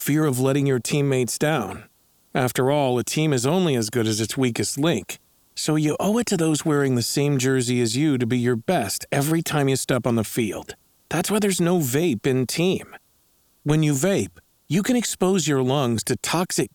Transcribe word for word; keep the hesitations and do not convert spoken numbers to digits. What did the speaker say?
fear of letting your teammates down. After all, a team is only as good as its weakest link, so you owe it to those wearing the same jersey as you to be your best every time you step on the field. That's why there's no vape in team. When you vape, you can expose your lungs to toxic